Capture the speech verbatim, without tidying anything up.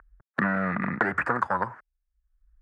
Hmm, elle est putain de grande, hein.